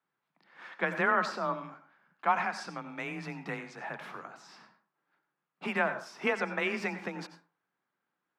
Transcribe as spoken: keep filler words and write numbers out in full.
Guys, there are some, God has some amazing days ahead for us. He does. He has amazing things